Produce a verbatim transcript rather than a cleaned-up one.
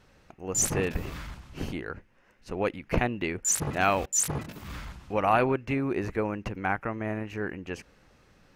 listed here. So what you can do now, what I would do is go into Macro Manager and just